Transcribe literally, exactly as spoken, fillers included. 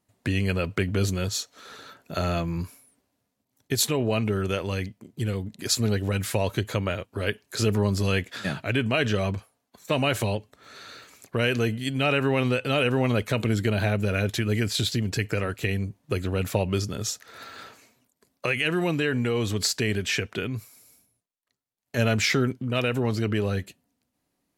being in a big business. Um, it's no wonder that, like, you know, something like Redfall could come out, right? Because everyone's like, yeah. I did my job. It's not my fault. Right. Like, not everyone, in the, not everyone in that company is going to have that attitude. Like, it's just even take that Arcane, like the Redfall business. Like, everyone there knows what state it shipped in. And I'm sure not everyone's going to be like,